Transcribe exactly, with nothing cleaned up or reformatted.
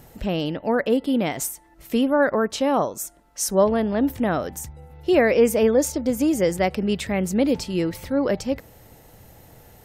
pain or achiness, fever or chills, swollen lymph nodes. Here is a list of diseases that can be transmitted to you through a tick